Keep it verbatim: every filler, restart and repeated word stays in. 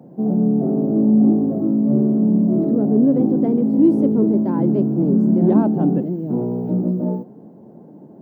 Du, aber nur wenn du deine Füße vom Pedal wegnimmst. Ja, ja Tante. Ja.